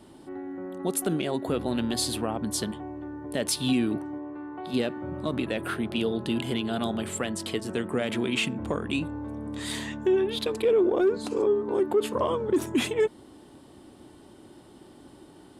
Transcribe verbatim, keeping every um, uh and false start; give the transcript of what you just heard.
What's the male equivalent of Missus Robinson? That's you. Yep, I'll be that creepy old dude hitting on all my friends' kids at their graduation party. I just don't get it, why? So, like, what's wrong with me?